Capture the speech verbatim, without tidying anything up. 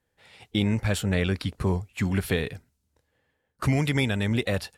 inden personalet gik på juleferie. Kommunen de mener nemlig, at